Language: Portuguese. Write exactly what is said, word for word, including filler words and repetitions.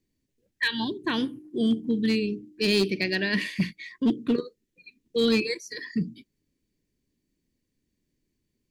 A montar um, um clube. Eita, que agora. Um clube. Oi,